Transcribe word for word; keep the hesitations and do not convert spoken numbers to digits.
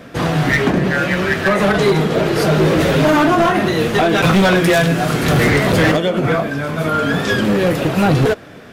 कितना